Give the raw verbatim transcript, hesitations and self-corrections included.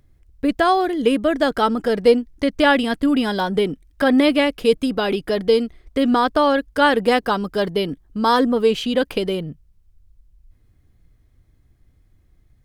पिता होर लेबर दा कम्म करदे न ते ध्याड़ियां ध्यूड़ियां लांदे न कन्नै गै खेती बाड़ी करदे न ते माता होर घर गै कम्म करदे न माल मवेशी रक्खे दे न